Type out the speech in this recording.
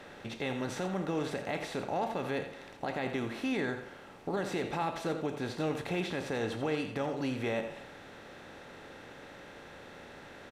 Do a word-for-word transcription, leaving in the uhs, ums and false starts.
And when someone goes to exit off of it, like I do here, we're going to see it pops up with this notification that says, wait, don't leave yet.